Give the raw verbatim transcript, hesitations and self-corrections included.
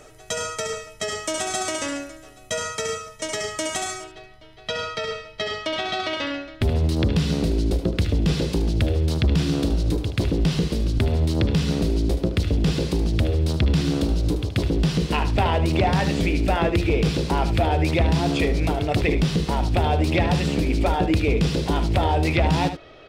Affaticare sui fatiche, affaticare c'è mano a te, affaticare sui fatiche, affaticare.